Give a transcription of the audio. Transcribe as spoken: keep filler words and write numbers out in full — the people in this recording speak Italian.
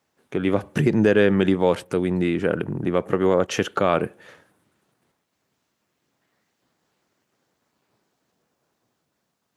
che li va a prendere e me li porta, quindi cioè, li va proprio a cercare.